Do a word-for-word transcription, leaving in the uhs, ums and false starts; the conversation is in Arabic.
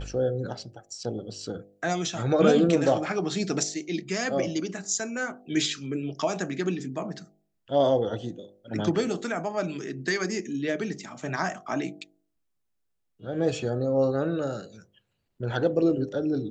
شويه مين احسن تحت السله، بس انا مش هم قريبين ممكن من اخد بعض. بحاجه بسيطه، بس الجاب اه اللي بين تحت السله مش من مقارنه بالجاب اللي في البارامتر. اه اه اكيد اه انا معاك. كوبي لو طلع بره الدايره دي الليابيلتي عارفين عائق عليك. آه ماشي، يعني هو كمان من الحاجات برضه اللي بتقلل